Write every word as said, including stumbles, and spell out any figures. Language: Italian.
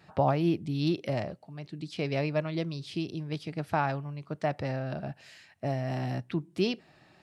Poi di, eh, come tu dicevi, arrivano gli amici, invece che fare un unico tè per eh, tutti,